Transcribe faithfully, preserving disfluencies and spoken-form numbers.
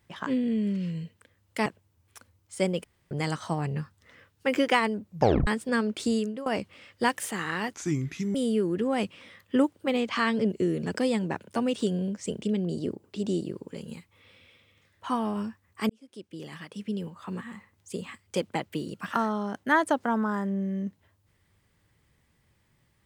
ค่ะอืมกับเซนิกในละครเนาะมันคือการบาลานซ์นำทีมด้วยรักษาสิ่งที่มีอยู่ด้วยลุกไปในทางอื่นๆแล้วก็ยังแบบต้องไม่ทิ้งสิ่งที่มันมีอยู่ที่ดีอยู่อะไรเงี้ยพออันนี้คือกี่ปีแล้วคะที่พี่นิวเข้ามาสี่เจ็ดแปดปีป่ะคะเอ่อน่าจะประมาณ